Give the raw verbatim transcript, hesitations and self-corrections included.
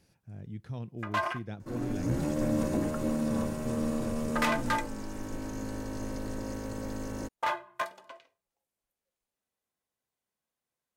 Uh, you can't always see that body language.